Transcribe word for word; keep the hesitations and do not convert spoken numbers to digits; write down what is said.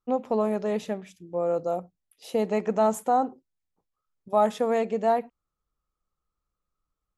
Bunu Polonya'da yaşamıştım bu arada. Şeyde Gdansk'tan Varşova'ya gider